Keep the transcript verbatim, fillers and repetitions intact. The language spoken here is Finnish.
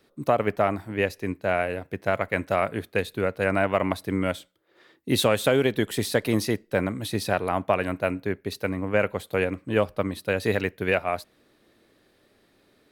tarvitaan viestintää ja pitää rakentaa yhteistyötä ja näin varmasti myös isoissa yrityksissäkin sitten sisällä on paljon tämän tyyppistä niin kuin verkostojen johtamista ja siihen liittyviä haasteita.